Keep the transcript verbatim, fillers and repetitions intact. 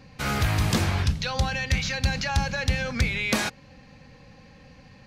Don't want a nation under the new media.